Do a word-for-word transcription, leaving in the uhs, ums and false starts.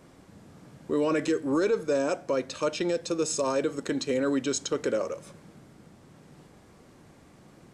We want to get rid of that by touching it to the side of the container we just took it out of.